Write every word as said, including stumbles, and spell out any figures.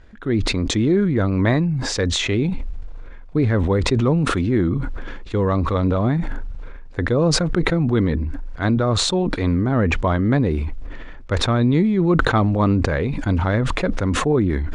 "Greeting to you, young men," said she. "We have waited long for you, your uncle and I. The girls have become women, and are sought in marriage by many. But I knew you would come one day, and I have kept them for you."